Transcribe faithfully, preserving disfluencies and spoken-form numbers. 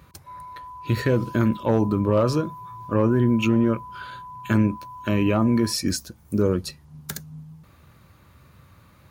He had an older brother, Roderick Junior, and a younger sister, Dorothy.